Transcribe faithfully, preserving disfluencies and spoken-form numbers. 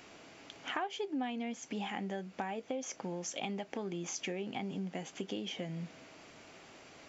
How should minors be handled by their schools and the police during an investigation?